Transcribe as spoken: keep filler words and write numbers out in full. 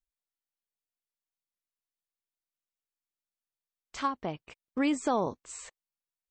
Topic: Results.